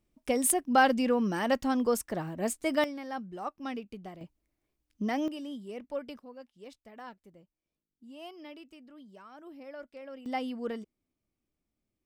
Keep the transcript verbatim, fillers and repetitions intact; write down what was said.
ಕೆಲ್ಸಕ್ ಬಾರ್ದಿರೋ ಮ್ಯಾರಥಾನ್‌ಗೋಸ್ಕರ ರಸ್ತೆಗಳ್ನೆಲ್ಲ ಬ್ಲಾಕ್ ಮಾಡಿಟ್ಟಿದಾರೆ. ನಂಗಿಲ್ಲಿ ಏರ್ಪೋರ್ಟಿಗ್ ಹೋಗಕ್ ಎಷ್ಟ್ ತಡ ಆಗ್ತಿದೆ, ಏನ್ ನಡೀತಿದ್ರೂ ಯಾರೂ ಹೇಳೋರ್ ಕೇಳೋರ್ ಇಲ್ಲ ಈ ಊರಲ್ಲಿ.